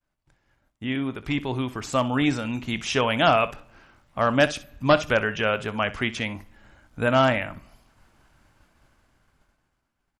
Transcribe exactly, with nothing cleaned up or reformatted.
You, the people who for some reason keep showing up, are a much, much better judge of my preaching than I am.